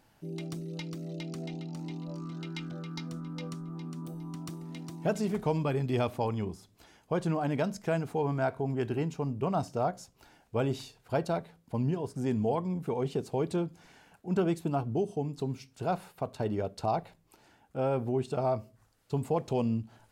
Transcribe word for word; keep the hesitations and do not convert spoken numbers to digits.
Herzlich willkommen bei den D H V News. Heute nur eine ganz kleine Vorbemerkung. Wir drehen schon donnerstags, weil ich Freitag, von mir aus gesehen morgen, für euch jetzt heute, unterwegs bin nach Bochum zum Strafverteidigertag, äh, wo ich da zum Vorturnen